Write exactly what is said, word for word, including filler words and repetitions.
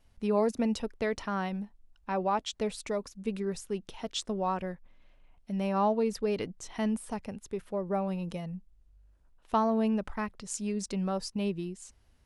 The oarsmen took their time. I watched their strokes vigorously catch the water, and they always waited ten seconds before rowing again, following the practice used in most navies.